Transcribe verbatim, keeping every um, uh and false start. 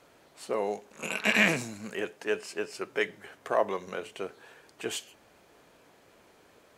So it, it's, it's a big problem as to just